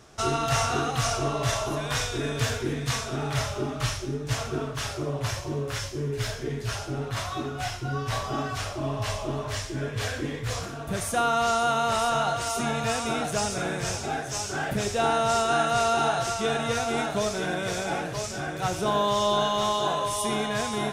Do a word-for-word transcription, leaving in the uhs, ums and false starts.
پسر سینه میزنه پدر گریه میکنه قضا سینه میزنه